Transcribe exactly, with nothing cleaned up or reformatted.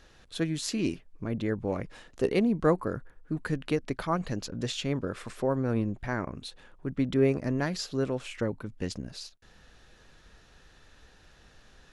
So you see, my dear boy, that any broker who could get the contents of this chamber for four million pounds would be doing a nice little stroke of business.